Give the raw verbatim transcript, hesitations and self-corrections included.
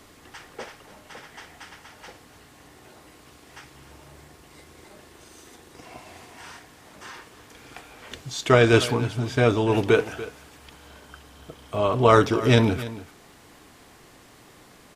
Let's try this one. This has a little bit uh, larger end.